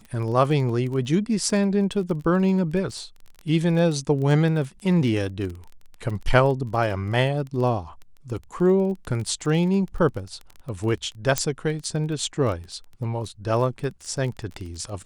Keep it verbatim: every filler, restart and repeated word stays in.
and lovingly would you descend into the burning abyss, even as the women of India do, compelled by a mad law, the cruel, constraining purpose of which desecrates and destroys the most delicate sanctities of